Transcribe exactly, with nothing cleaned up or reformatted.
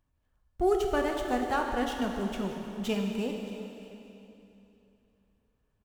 પૂછપરછ કરતા પ્રશ્ન પૂછો, જેમ કે